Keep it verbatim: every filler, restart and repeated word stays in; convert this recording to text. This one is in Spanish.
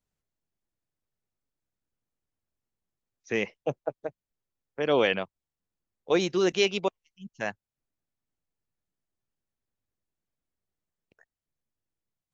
Sí, pero bueno. Oye, ¿y tú de qué equipo eres hincha?